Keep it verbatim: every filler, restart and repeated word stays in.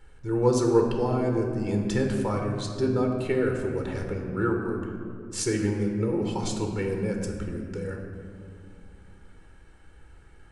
There was a reply that the intent fighters did not care for what happened rearward, saving that no hostile bayonets appeared there.